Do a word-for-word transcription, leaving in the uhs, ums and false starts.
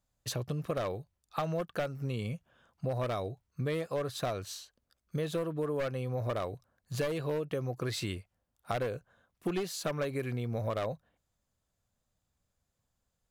सावथुनफोराव आमोद कांतनि महराव मैं और चार्ल्स, मेजर बरुआनि महराव जय हो डेमोक्रेसी आरो पुलिस सामलायगिरिनि महराव